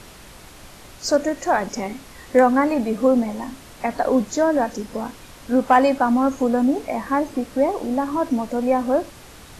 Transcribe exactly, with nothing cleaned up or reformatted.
চতুৰ্থ অধ্যায় ৰঙালী বিহুৰ মেলা এটা উজ্জ্বল ৰাতিপুৱা ৰূপালী পামৰ ফুলনি এহাল শিশুৱে উলাহত মতলীয়া হৈ